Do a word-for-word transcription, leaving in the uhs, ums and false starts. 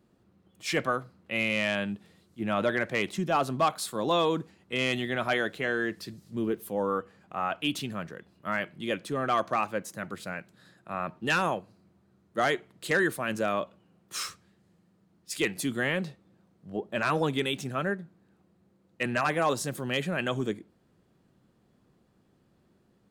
shipper, and you know they're going to pay two thousand bucks for a load, and you're going to hire a carrier to move it for uh, eighteen hundred. All right, you got a two hundred dollars profit, it's ten percent. Uh, now, right, carrier finds out phew, he's getting two grand, and I'm only getting eighteen hundred. And now I got all this information. I know who the